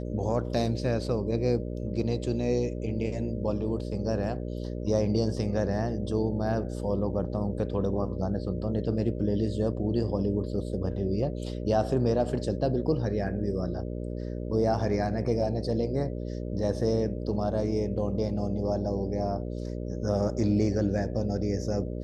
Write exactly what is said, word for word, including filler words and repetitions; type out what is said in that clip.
बहुत टाइम से ऐसा हो गया कि गिने चुने इंडियन बॉलीवुड सिंगर हैं या इंडियन सिंगर हैं जो मैं फॉलो करता हूँ, उनके थोड़े बहुत गाने सुनता हूँ। नहीं तो मेरी प्लेलिस्ट जो है पूरी हॉलीवुड से उससे भरी हुई है, या फिर मेरा फिर चलता है बिल्कुल हरियाणवी वाला। वो या हरियाणा के गाने चलेंगे, जैसे तुम्हारा ये डोंडिया नोनी वाला हो गया, इल्लीगल वेपन और ये सब,